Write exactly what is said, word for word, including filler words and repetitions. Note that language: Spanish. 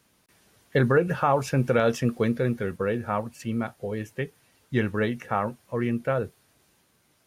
El Breithaupt Central se encuentra entre el Breithaupt Cima Oeste y el Breithaupt Oriental.